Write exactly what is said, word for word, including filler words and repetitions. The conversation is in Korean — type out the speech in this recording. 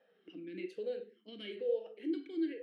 반면에 저는 어, 나 이거 핸드폰을